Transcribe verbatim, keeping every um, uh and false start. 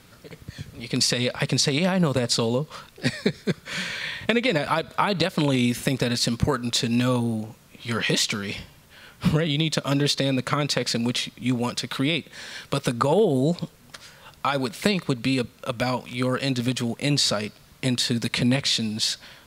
You can say, I can say, yeah, I know that solo. And again, I, I definitely think that it's important to know your history, right? You need to understand the context in which you want to create. But the goal, I would think, would be a, about your individual insight into the connections